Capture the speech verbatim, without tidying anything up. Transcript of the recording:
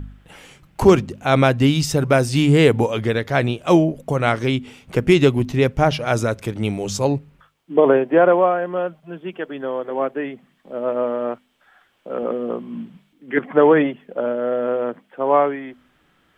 کورد ئامادەیی سەربازی هەیە بۆ ئەگەرەکانی ئەو قۆناغی کە پێی دەگوترێ پاش ئازادکردنی مووسڵ؟ بەڵێ دیارەوە ئێمە نزیکە بینەوە لە وادەی گرتنەوەی تەواوی